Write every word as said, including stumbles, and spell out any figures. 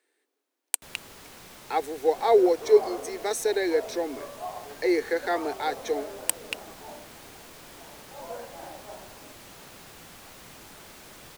Avuvɔ awɔ tso ŋdi va se ɖe ɣetrɔ me eye xexea me atsɔ.